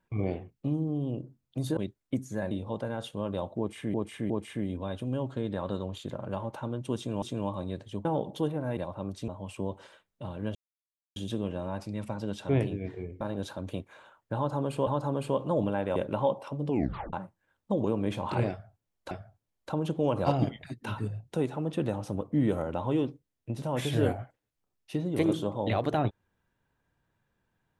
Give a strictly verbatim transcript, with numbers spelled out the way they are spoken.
对，嗯，你是会一直在以后，大家除了聊过去、过去、过去以外，就没有可以聊的东西了。然后他们做金融金融行业的，就要坐下来聊他们金，然后说啊、认识这个人啊，今天发这个产对品，对对，发那个产品，然后他们说，然后他们说，那我们来聊，然后他们都有小孩，那我又没小孩，对呀，他们就跟我聊啊，育，对对他对，对他们就聊什么育儿，然后又你知道，就是是，其实有的跟时候。聊不到